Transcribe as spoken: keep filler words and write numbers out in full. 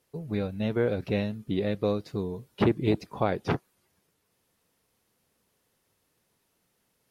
will never again be able to keep it quiet.